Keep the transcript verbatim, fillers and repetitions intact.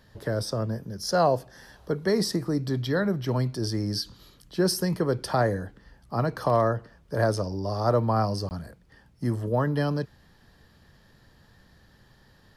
podcasts on it in itself. But basically, degenerative joint disease, just think of a tire on a car that has a lot of miles on it. You've worn down the